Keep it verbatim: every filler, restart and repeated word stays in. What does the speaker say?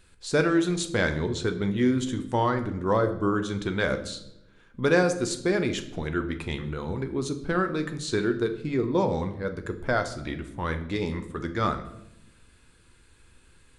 Setters and spaniels had been used to find and drive birds into nets, but as the Spanish pointer became known, it was apparently considered that he alone had the capacity to find game for the gun.